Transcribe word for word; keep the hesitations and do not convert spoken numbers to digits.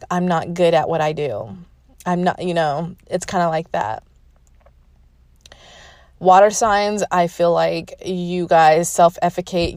I'm not good at what I do. I'm not, you know, it's kind of like that. Water signs, I feel like you guys self-effacate